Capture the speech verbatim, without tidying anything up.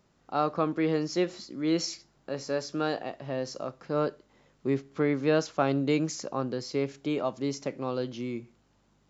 A comprehensive risk assessment has occurred with previous findings on the safety of this technology